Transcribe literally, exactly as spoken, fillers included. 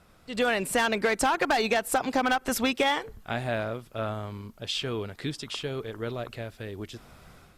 You're doing and sounding great. Talk about it. You got something coming up this weekend? I have um, a show, an acoustic show at Red Light Cafe, which is